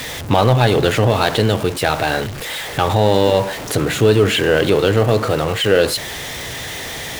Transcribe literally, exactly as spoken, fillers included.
忙的话，有的时候还真的会加班。然后怎么说，就是有的时候可能是